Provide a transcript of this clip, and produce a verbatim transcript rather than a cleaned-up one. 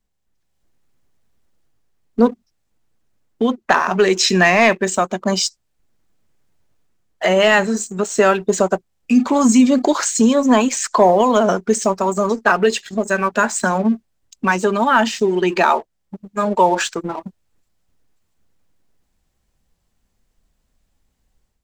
No, o tablet, né? O pessoal tá com. as- É, às vezes você olha, o pessoal tá. Inclusive em cursinhos, né? Escola, o pessoal tá usando o tablet para fazer anotação. Mas eu não acho legal. Não gosto, não.